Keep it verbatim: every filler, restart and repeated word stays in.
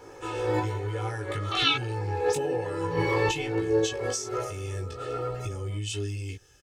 you know, we are competing for championships, and you know, usually